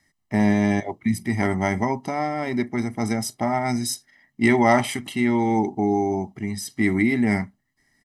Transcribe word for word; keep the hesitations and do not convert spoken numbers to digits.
É, o príncipe Harry vai voltar e depois vai fazer as pazes. E eu acho que o, o príncipe William